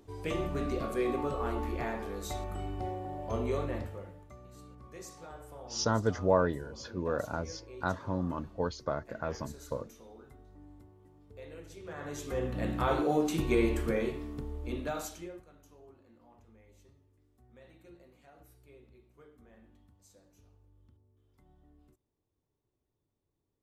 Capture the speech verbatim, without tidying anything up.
ping with the available I P address on your network. This platform savage warriors who are as at home on horseback as on foot. Energy management and IoT gateway, industrial control and automation, medical and healthcare equipment, et cetera.